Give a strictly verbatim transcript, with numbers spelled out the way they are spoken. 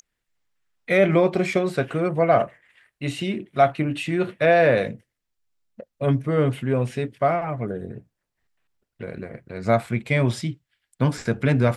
Et l'autre chose, c'est que, voilà, ici, la culture est un peu influencée par les, les, les- les Africains aussi. Donc, c'est plein